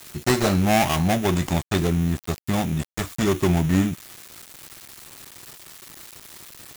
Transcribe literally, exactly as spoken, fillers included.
est également un membre du conseil d'administration du Circuit automobile